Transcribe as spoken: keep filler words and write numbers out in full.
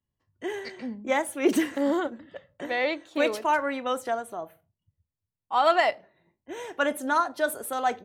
Yes, we do. Very cute. Which part were you most jealous of? All of it. But it's not just, so like